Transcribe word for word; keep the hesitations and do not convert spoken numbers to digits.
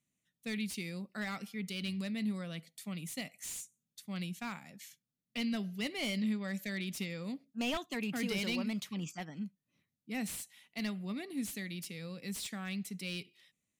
thirty-two are out here dating women who are like twenty-six, twenty-five. And the women who are thirty-two... Male thirty-two dating, is a woman twenty-seven. Yes. And a woman who's thirty-two is trying to date